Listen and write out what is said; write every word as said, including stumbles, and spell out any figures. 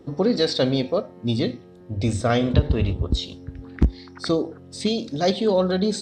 উপরে জাস্ট আমি এরপর নিজের ডিজাইনটা তৈরি করছি। So C like you already